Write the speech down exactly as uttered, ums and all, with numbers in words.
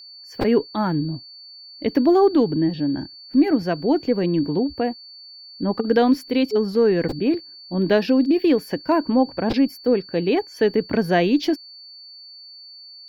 свою Анну. Это была удобная жена, в меру заботливая, не глупая. Но когда он встретил Зою Эрбель, он даже удивился, как мог прожить столько лет с этой прозаической.